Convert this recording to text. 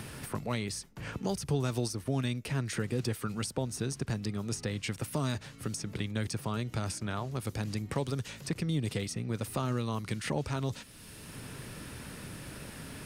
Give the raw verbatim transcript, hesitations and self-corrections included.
different ways. Multiple levels of warning can trigger different responses depending on the stage of the fire, from simply notifying personnel of a pending problem to communicating with a fire alarm control panel